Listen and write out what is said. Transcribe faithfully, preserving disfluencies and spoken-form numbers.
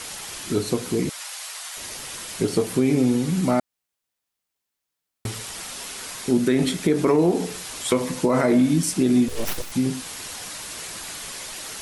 Eu só fui. Eu só fui uma... O dente quebrou, só ficou a raiz e ele...